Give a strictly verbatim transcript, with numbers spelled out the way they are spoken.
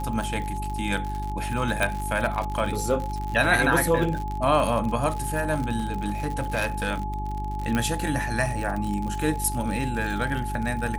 مشاكل كتير وحلولها، فلا عبقري بالظبط. يعني انا يعني انا عج... اه اه انبهرت فعلا بال... بالحته بتاعت المشاكل اللي حلها. يعني مشكله اسمه ايه الراجل الفنان ده اللي